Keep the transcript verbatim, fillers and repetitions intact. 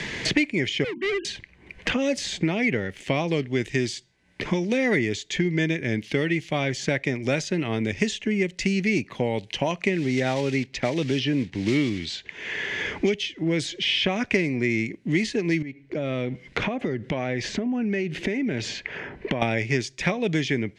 Speaking of showbiz, Todd Snyder followed with his hilarious two minute and thirty-five second lesson on the history of T V called Talkin' Reality Television Blues, which was shockingly recently uh, covered by someone made famous by his television